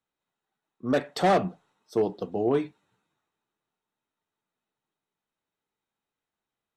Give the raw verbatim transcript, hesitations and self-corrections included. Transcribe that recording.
McTub, thought the boy.